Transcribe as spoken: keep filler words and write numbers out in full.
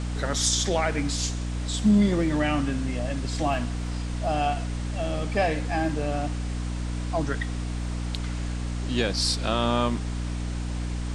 kind of sliding, smearing around in the uh, in the slime. Uh, okay, and uh, Aldrich. Yes. Um,